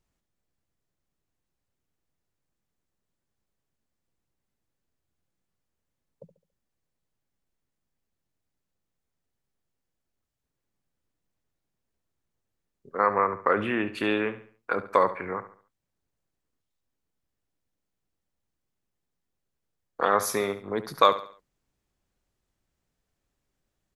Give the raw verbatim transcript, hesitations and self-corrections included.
Ah, mano, pode ir que é top, viu? Ah, sim, muito top.